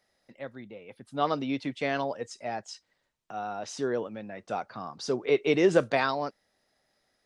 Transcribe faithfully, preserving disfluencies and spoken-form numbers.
every day. If it's not on the YouTube channel, it's at uh, cereal at midnight dot com. So it, it is a balance